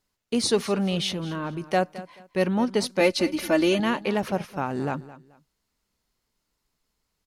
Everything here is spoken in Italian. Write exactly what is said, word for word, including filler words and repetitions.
Esso fornisce un habitat per molte specie di falena e la farfalla.